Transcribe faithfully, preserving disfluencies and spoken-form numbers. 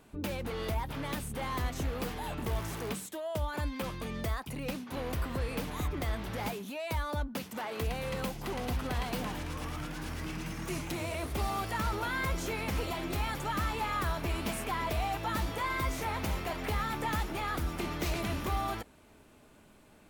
Билет на сдачу, вот в ту сторону и на три буквы. Надоело быть твоей куклой. Ты перепутал, мальчик, я не твоя. Беги скорей подальше, как от огня. Ты перепутал.